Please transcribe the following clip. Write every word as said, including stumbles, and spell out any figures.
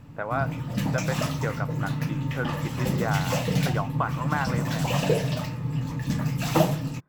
แต่ว่าจะเป็นเกี่ยวกับหนังจิตเชิงจิตวิทยาสยองขวัญมากๆเลยแม่